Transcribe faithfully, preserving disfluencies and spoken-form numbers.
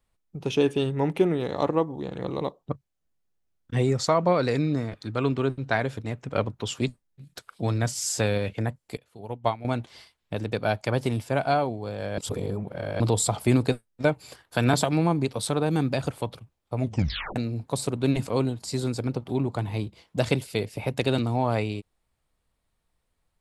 انت شايف ايه؟ ممكن يقرب يعني ولا لا؟ هي صعبة لأن البالون دور أنت عارف إن هي بتبقى بالتصويت، والناس آه، هناك في أوروبا عموما اللي بيبقى كباتن الفرقة ومدى الصحفيين وكده، فالناس عموما بيتأثروا دايما بآخر فترة. فممكن كسر الدنيا في أول السيزون زي ما أنت بتقول، وكان هي داخل في في حتة كده إن هو هي